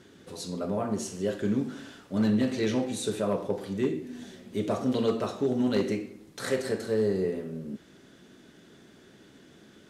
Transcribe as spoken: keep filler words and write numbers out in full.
Forcément de la morale, mais c'est-à-dire que nous, on aime bien que les gens puissent se faire leur propre idée. Et par contre, dans notre parcours, nous, on a été très, très, très...